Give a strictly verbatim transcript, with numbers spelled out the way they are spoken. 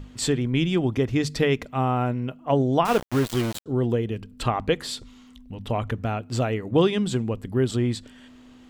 City Media. We'll get his take on a lot of Grizzlies-related topics. We'll talk about Zaire Williams and what the Grizzlies